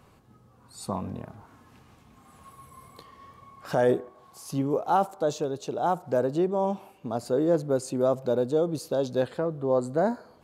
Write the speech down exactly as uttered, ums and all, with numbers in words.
ثانیه. خیلی سی و هفت اشاره چهل و هفت درجه با مساوی است به سی و هفت درجه و بیست و هشت دقیقه و دوازده